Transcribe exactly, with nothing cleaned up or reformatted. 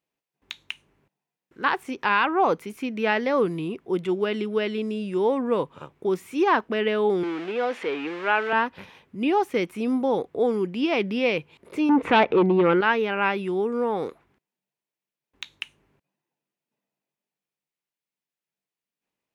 Láti àárọ̀ títí di alẹ́ òní, òjò wẹ́líwẹ́lí ni yóò rọ̀. Kò sí àpẹẹrẹ oòrùn ní ọ̀sẹ̀ yìí rárá. Ní ọ̀sẹ̀ tí ń bọ̀, oòrùn díẹ̀díẹ̀ tí ń ta ènìyàn lára yóò ràn.